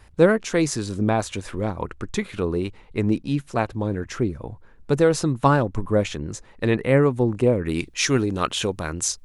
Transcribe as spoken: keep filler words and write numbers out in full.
There are traces of the master throughout, particularly in the E-flat minor trio, but there are some vile progressions and an air of vulgarity surely not Chopin's.